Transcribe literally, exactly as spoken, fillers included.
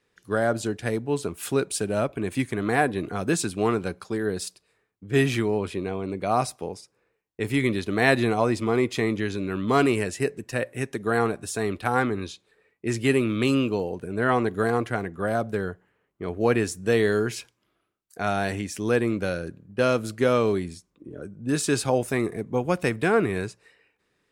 grabs their tables and flips it up. And if you can imagine, oh, this is one of the clearest visuals, you know, in the Gospels. If you can just imagine all these money changers and their money has hit the ta- hit the ground at the same time and is is getting mingled, and they're on the ground trying to grab their, you know, what is theirs. Uh, he's letting the doves go. He's you know, this this whole thing. But what they've done is